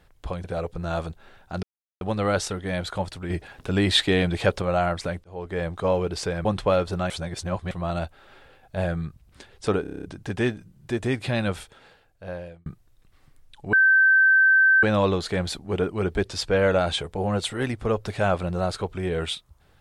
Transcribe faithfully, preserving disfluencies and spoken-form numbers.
pointed that up in Navan, and they won the rest of their games comfortably. The Laois game, they kept them at arm's length the whole game. Galway the same, one twelve to nine. I think it's Neochmi from Anna. Um, so they, they did they did kind of um, win all those games with a, with a bit to spare last year. But when it's really put up to Cavan in the last couple of years,